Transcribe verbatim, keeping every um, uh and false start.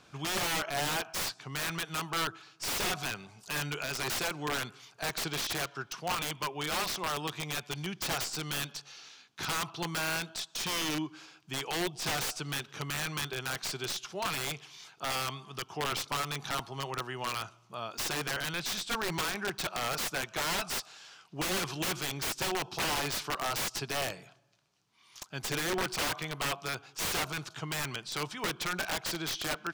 We are at commandment number seven, and as I said, we're in Exodus chapter twenty, but we also are looking at the New Testament complement to the Old Testament commandment in Exodus twenty, um, the corresponding complement, whatever you want to uh, say there, and it's just a reminder to us that God's way of living still applies for us today. And today we're talking about the seventh commandment. So if you would turn to Exodus chapter